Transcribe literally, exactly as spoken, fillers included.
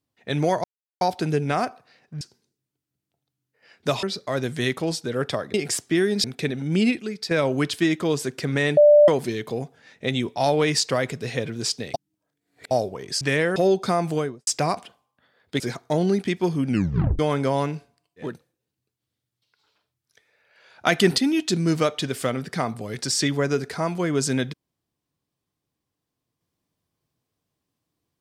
And more often than not, the hunters are the vehicles that are targeted. The experienced can immediately tell which vehicle is the command control vehicle, and you always strike at the head of the snake. Always. Their whole convoy was stopped because the only people who knew what was going on were... I continued to move up to the front of the convoy to see whether the convoy was in a